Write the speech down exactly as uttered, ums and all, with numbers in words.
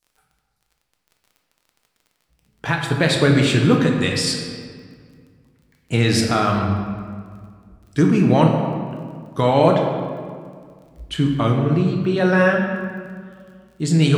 Perhaps the best way we should look at this is, um, do we want God to only be a lamb? Isn't he